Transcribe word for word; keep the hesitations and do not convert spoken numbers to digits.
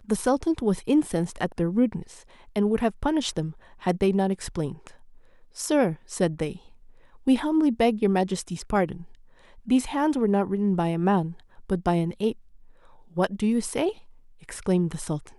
The Sultan was incensed at their rudeness, and would have punished them had they not explained. "Sir," said they, "we humbly beg your Majesty's pardon. These hands were not written by a man, but by an ape." "What do you say?" exclaimed the Sultan.